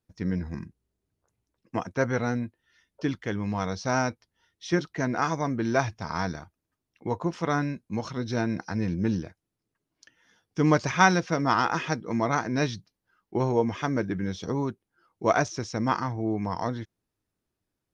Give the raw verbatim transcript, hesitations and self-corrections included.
منهم، معتبرا تلك الممارسات شركا أعظم بالله تعالى وكفرا مخرجا عن الملة. ثم تحالف مع أحد أمراء نجد وهو محمد بن سعود، وأسس معه ما عرف